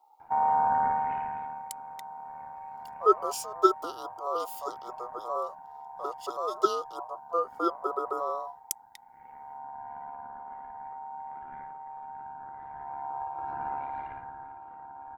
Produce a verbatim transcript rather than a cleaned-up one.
Nuɖusi de ta aɖuna fia aɖaɖaŋu. Matsini gã aɖuƒe ƒe gbeɖeɖeŋu.